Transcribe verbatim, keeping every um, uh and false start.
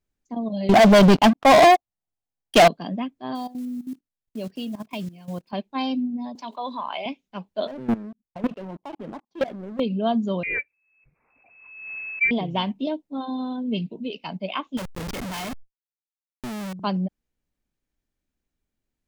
Xong rồi lại về việc ăn cỗ, kiểu, cảm giác, ơ, nhiều khi nó thành, ờ, một thói quen, ơ, trong câu hỏi ấy, gặp gỡ Ừm. nó như kiểu một cách để bắt chuyện với mình luôn rồi. Nên là gián tiếp, ơ, mình cũng bị cảm thấy áp lực về chuyện đấy. Ừm. Còn